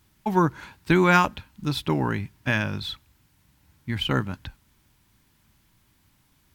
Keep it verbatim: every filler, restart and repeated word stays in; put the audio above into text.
over throughout the story as your servant.